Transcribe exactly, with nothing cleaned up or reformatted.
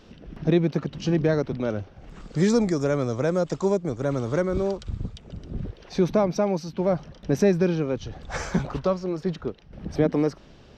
Рибите като че ли бягат от мене. Виждам ги от време на време, атакуват ми от време на време, но си оставам само с това. Не се издържа вече. Готов съм на всичко. Смятам днес